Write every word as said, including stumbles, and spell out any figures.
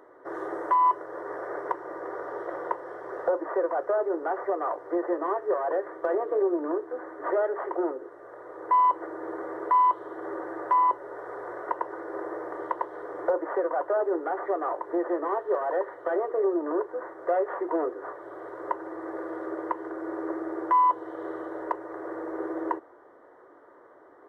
Observatório Nacional, dezenove horas, quarenta e um minutos, zero segundos. Observatório Nacional, dezenove horas, quarenta e um minutos, dez segundos.